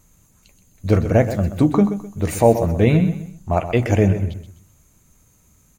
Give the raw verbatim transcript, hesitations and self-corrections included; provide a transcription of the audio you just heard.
Der brekt in tûke, der falt in beam, mar ik rin.